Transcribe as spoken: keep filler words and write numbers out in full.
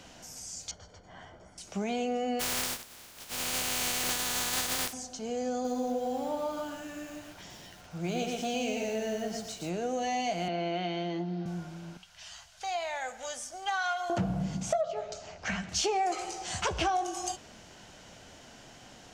Spring still warm, refused to end. There was no soldier, crowd cheer had come.